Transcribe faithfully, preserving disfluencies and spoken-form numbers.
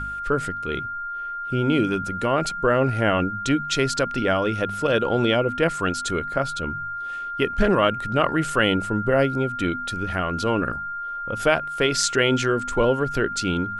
perfectly. He knew that the gaunt brown hound Duke chased up the alley had fled only out of deference to a custom. Yet Penrod could not refrain from bragging of Duke to the hound's owner. A fat-faced stranger of twelve or thirteen,